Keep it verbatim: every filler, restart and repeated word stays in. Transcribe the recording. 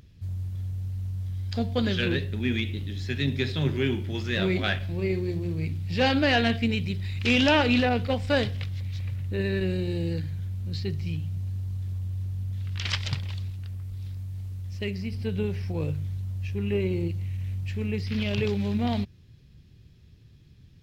Comprenez-vous? Oui, oui, c'était une question que je voulais vous poser oui, après. Oui, oui, oui, oui. Jamais à l'infinitif. Et là, il a encore fait, euh, c'est dit, ça existe deux fois. Je voulais, je voulais signaler au moment...